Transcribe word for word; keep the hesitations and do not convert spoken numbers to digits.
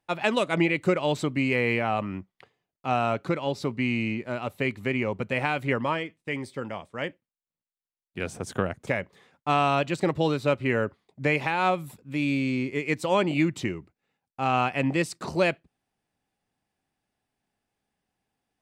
And look, I mean, it could also be a um, uh, could also be a, a fake video, but they have here my things turned off, right? Yes, that's correct. Okay, uh, just gonna pull this up here. They have the it's on YouTube, uh, and this clip